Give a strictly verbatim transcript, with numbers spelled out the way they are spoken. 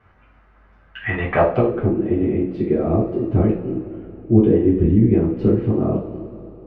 Eine Gattung kann eine einzige Art enthalten oder eine beliebige Anzahl von Arten.